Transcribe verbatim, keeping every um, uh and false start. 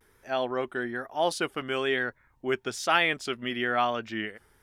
Al Roker, you're also familiar with the science of meteorology.